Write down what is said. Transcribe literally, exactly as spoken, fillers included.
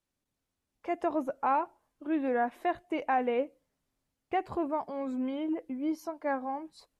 quatorze A rue de la Ferté-Alais, quatre-vingt-onze mille huit cent quarante